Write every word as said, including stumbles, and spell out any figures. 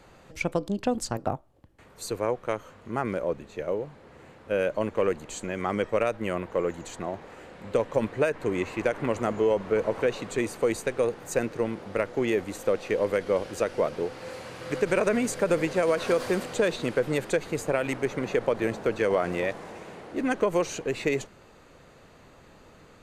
przewodniczącego. W Suwałkach mamy oddział onkologiczny, mamy poradnię onkologiczną. Do kompletu, jeśli tak można byłoby określić, czyli swoistego centrum, brakuje w istocie owego zakładu. Gdyby Rada Miejska dowiedziała się o tym wcześniej, pewnie wcześniej staralibyśmy się podjąć to działanie. Jednakowoż się jeszcze